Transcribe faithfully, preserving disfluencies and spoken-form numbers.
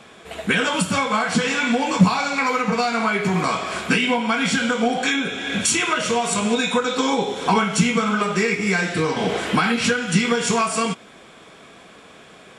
വേദപുസ്തക ഭാഷയിൽ മൂന്ന് ഭാഗങ്ങൾ അവന് പ്രധാനമായിട്ടുണ്ട്. ദൈവം മനുഷ്യന്റെ മൂക്കിൽ ജീവശ്വാസം ഊതിക്കൊടുത്തു, അവൻ ജീവനുള്ള ദേഹിയായി തീർന്നു. മനുഷ്യൻ ജീവശ്വാസം